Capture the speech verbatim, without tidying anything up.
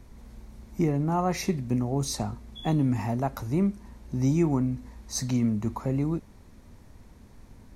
Yerna Racid Benɣusa, anemhal aqdim, d yiwen seg yimdukal-iw